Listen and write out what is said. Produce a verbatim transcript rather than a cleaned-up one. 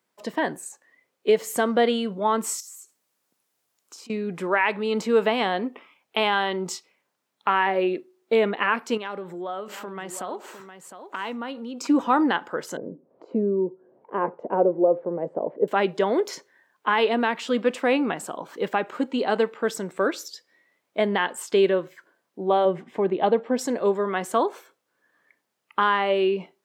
defense. If somebody wants to drag me into a van and I am acting out of love for myself, for myself, I might need to harm that person to act out of love for myself. If I don't, I am actually betraying myself. If I put the other person first and that state of love for the other person over myself, I